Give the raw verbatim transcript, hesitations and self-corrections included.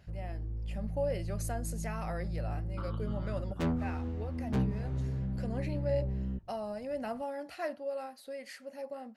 店全坡也就三四家而已了，那个规模没有那么宏大。我感觉可能是因为呃，因为南方人太多了，所以吃不太惯